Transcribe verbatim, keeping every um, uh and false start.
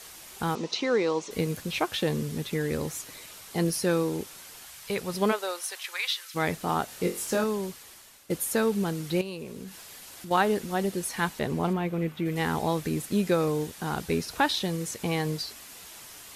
uh, materials in construction materials. And so it was one of those situations where I thought, it's so, it's so mundane. Why did, why did this happen? What am I going to do now? All of these ego uh, based questions. And